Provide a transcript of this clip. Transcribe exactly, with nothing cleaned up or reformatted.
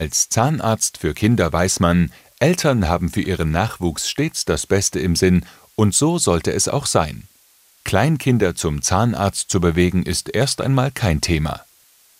Als Zahnarzt für Kinder weiß man, Eltern haben für ihren Nachwuchs stets das Beste im Sinn, und so sollte es auch sein. Kleinkinder zum Zahnarzt zu bewegen, ist erst einmal kein Thema.